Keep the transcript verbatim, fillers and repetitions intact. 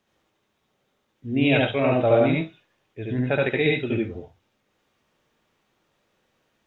Ni astronauta banintz, ez nintzateke itzuliko.